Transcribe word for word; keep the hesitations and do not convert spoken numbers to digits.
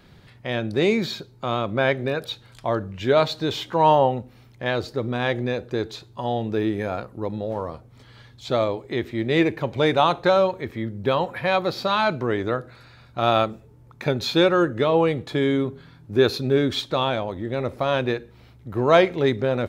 And these uh, magnets are just as strong as the magnet that's on the uh, Remora. So if you need a complete octo, if you don't have a side breather, uh, consider going to this new style. You're going to find it greatly beneficial.